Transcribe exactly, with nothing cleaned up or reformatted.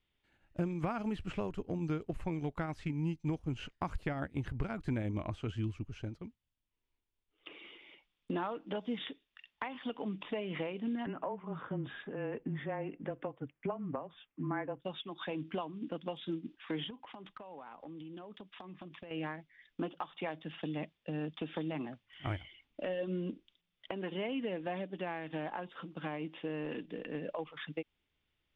Um, waarom is besloten om de opvanglocatie niet nog eens acht jaar in gebruik te nemen als asielzoekerscentrum? Nou, dat is eigenlijk om twee redenen. En overigens, uh, u zei dat dat het plan was, maar dat was nog geen plan. Dat was een verzoek van het C O A om die noodopvang van twee jaar met acht jaar te, verle- uh, te verlengen. Oh ja. Um, en de reden, wij hebben daar uh, uitgebreid uh, de, uh, over gewerkt.